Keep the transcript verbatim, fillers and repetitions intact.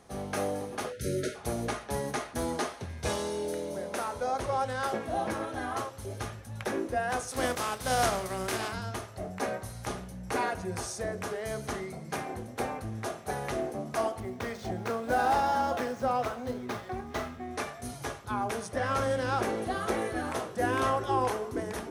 When my luck run out, run out, that's when my love run out. I just set them free. Unconditional love is all I need. I was down and out, down, and out. down on me.